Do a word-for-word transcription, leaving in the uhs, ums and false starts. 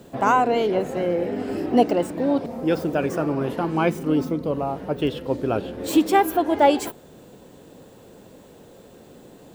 Tare, este necrescut. Eu sunt Alexandru Mureșan, maestru instructor la acești copilași. Și ce ați făcut aici?